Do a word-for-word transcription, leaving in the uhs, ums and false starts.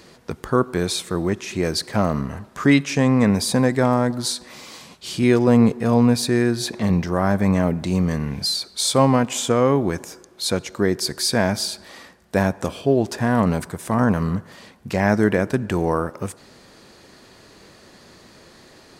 the purpose for which he has come, preaching in the synagogues, healing illnesses, and driving out demons, so much so with such great success that the whole town of Capharnaum gathered at the door of